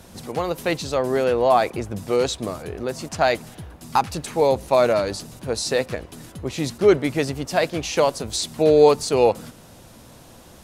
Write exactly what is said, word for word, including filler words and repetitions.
But one of the features I really like is the burst mode. It lets you take up to twelve photos per second, which is good because if you're taking shots of sports or